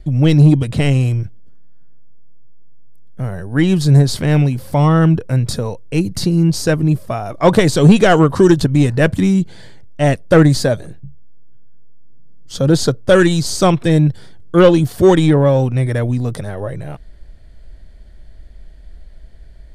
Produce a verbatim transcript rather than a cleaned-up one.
when he became. All right, Reeves and his family farmed until eighteen seventy-five. Okay, so he got recruited to be a deputy at thirty-seven. So this is a thirty-something, early forty-year-old nigga that we looking at right now.